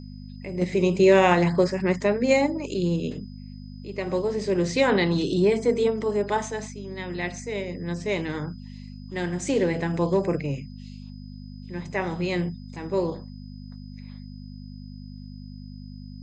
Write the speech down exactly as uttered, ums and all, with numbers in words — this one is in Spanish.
En definitiva, las cosas no están bien y, y tampoco se solucionan. Y, y este tiempo que pasa sin hablarse, no sé, no, no nos sirve tampoco porque no estamos bien tampoco.